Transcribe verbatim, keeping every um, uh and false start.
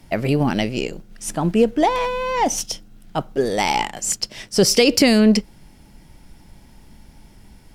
every one of you. It's going to be a blast, a blast. So stay tuned.